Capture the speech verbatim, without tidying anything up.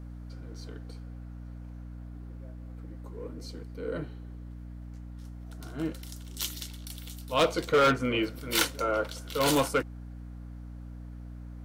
Insert. Pretty cool insert there. Alright. Lots of cards in these in these packs. They're almost like